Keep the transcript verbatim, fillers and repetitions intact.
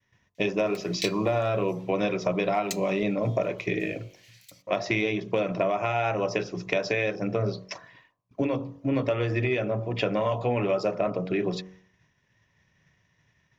es darles el celular o ponerles a ver algo ahí, ¿no? Para que así ellos puedan trabajar o hacer sus quehaceres. Entonces, uno, uno tal vez diría, no, pucha, no, ¿cómo le vas a dar tanto a tu hijo?